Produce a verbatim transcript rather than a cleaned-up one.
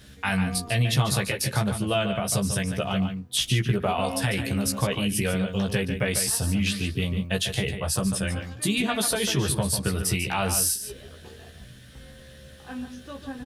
And any chance I get to kind of learn about something that I'm stupid about, I'll take, and that's quite easy on, on a daily basis. I'm usually being educated by something. Do you have a social responsibility as... I'm still trying to